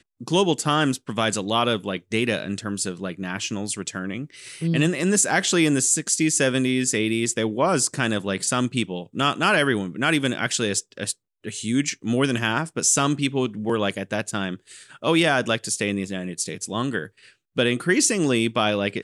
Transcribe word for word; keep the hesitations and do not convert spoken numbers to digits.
Global Times provides a lot of like data in terms of like nationals returning. Mm. And in, in this actually in the sixties, seventies, eighties, there was kind of like some people, not not everyone, but not even actually a, a, a huge, more than half. But some people were like at that time, oh, yeah, I'd like to stay in the United States longer. But increasingly by like